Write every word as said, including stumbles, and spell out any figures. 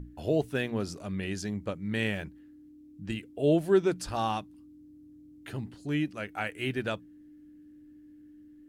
The whole thing was amazing, but man, the over the top, complete, like I ate it up.